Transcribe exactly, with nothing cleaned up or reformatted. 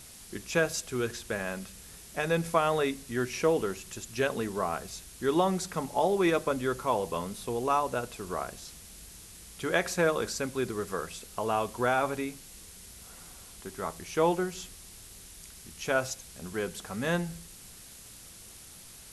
your chest to expand, and then finally your shoulders just gently rise. Your lungs come all the way up under your collarbones, so allow that to rise. To exhale is simply the reverse. Allow gravity to drop your shoulders, your chest and ribs come in,